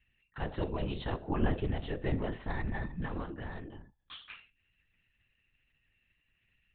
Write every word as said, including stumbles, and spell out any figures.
hata kwenye chakula kinachopendwa sana na maganda.